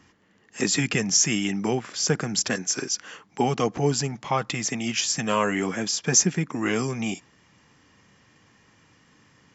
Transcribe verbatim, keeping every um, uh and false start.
As you can see, in both circumstances, both opposing parties in each scenario have specific real needs.